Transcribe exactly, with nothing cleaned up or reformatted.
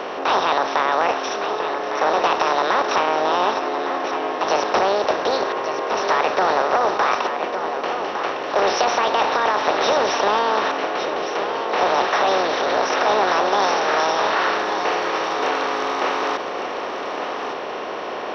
I ain't had no fireworks. So when it got down to my turn, man, I just played the beat and started doing the robot. It was just like that part off of Juice, man. It went crazy. It was screaming my name, man.